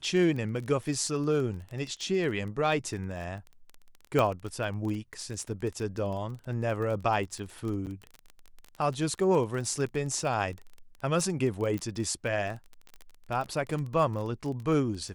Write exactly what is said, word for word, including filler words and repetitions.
tune in McGuffey's saloon, and it's cheery and bright in there. God, but I'm weak since the bitter dawn, and never a bite of food. I'll just go over and slip inside. I mustn't give way to despair. Perhaps I can bum a little booze if